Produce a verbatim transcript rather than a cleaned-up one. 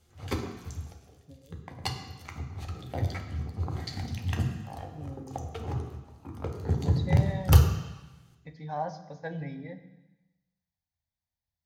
मुझे इतिहास पसंद नहीं है।